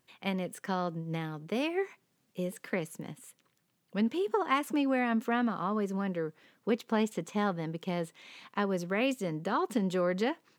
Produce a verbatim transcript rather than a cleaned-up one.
and it's called Now There is Christmas. When people ask me where I'm from, I always wonder which place to tell them because I was raised in Dalton, Georgia,